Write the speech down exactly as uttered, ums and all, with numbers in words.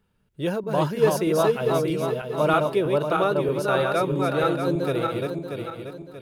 यह बाह्य सेवा आईडी और आपके वर्तमान व्यवसाय का मूल्यांकन करेगी।